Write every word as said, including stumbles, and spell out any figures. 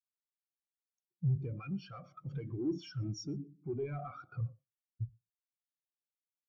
Mit der Mannschaft auf der Großschanze wurde er Achter.